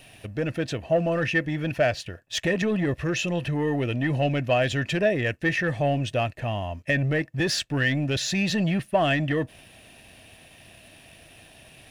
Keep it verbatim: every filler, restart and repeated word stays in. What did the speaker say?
the benefits of home ownership even faster. Schedule your personal tour with a new home advisor today at Fisher Homes dot com and make this spring the season you find your